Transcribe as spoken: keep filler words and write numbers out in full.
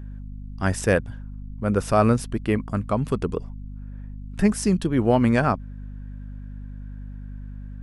I said, when the silence became uncomfortable. "Things seem to be warming up."